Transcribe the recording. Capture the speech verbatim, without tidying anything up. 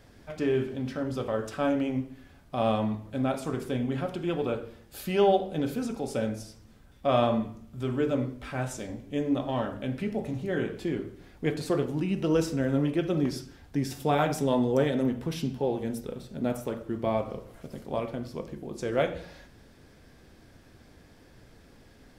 in terms of our timing um, and that sort of thing. We have to be able to feel, in a physical sense, um, the rhythm passing in the arm, and people can hear it too. We have to sort of lead the listener, and then we give them these these flags along the way, and then we push and pull against those, and that's like rubato. I think a lot of times is what people would say, right?